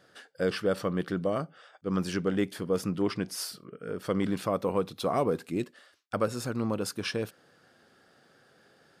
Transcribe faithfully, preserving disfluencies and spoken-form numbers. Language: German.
äh, schwer vermittelbar, wenn man sich überlegt, für was ein Durchschnittsfamilienvater heute zur Arbeit geht. Aber es ist halt nun mal das Geschäft.